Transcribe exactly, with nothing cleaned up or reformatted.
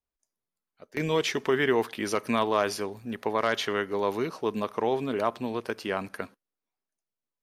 А ты ночью по веревке из окна лазил, — не поворачивая головы, хладнокровно ляпнула Татьянка.